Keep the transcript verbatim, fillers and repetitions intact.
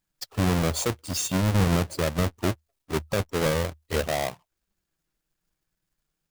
Mais mon scepticisme en matière d'impôts n'est pas temporaire et rare.